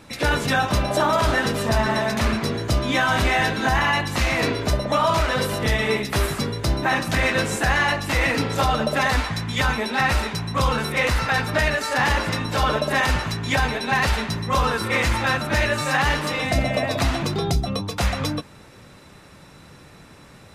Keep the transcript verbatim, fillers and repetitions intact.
Cause you're tall and tan, young and Latin, roller skates, pants made of satin, tall and tan, young and Latin, roller skates, pants made of satin, tall and tan, young and Latin, roller skates, pants made of satin.